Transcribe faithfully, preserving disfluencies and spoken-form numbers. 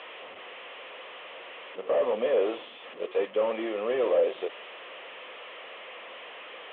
The problem is that they don't even realize it.